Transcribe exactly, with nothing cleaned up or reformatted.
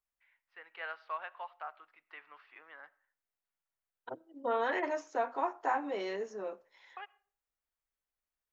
Sendo que era só recortar tudo que teve no filme, né? Não, era só cortar mesmo.